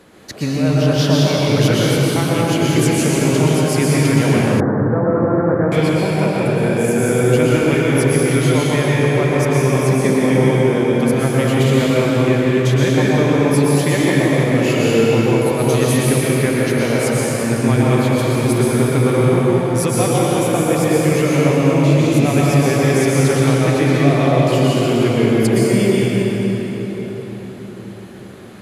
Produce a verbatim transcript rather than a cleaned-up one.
Przewodniczący Zjednoczenia Łęk. Z Urzędem Wojewódzkim w Rzeszowie, dokładnie z pełnomocnikiem do spraw mniejszości narodowo-etnicznych. Przyjechał na trzydziesty piąty kwietnia teraz w maju dwa tysiące dwudziestego piątego roku. Zobaczył, że z tamtej stwierdził, że musi znaleźć sobie miejsce chociaż na tydzień, dwa albo trzy w Urzędzie Wojewódzkim.